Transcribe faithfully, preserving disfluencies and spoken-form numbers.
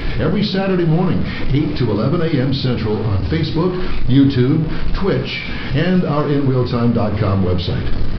every Saturday morning, eight to eleven a m Central on Facebook, YouTube, Twitch, and our in real time dot com website.